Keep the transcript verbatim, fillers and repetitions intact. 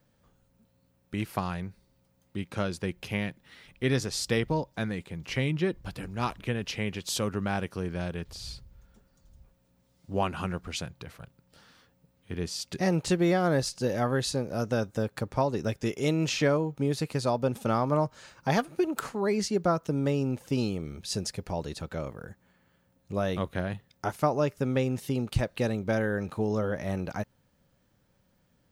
be fine, because they can't, it is a staple and they can change it, but they're not going to change it so dramatically that it's one hundred percent different. It is st- and to be honest, ever since uh, the the Capaldi, like the in-show music has all been phenomenal. I haven't been crazy about the main theme since Capaldi took over. Like, okay, I felt like the main theme kept getting better and cooler, and I